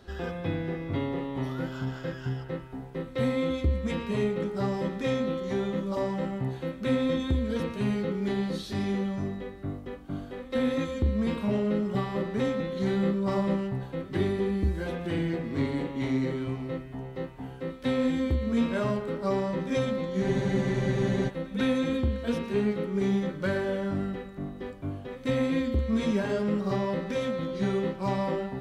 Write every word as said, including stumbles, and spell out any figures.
Pygmy pig, how big you are, big as pygmy seal. Pygmy corn, how big you are, big as pygmy eel. Pygmy elk, how big you are, big as pygmy bear. Pygmy yam, how big you are,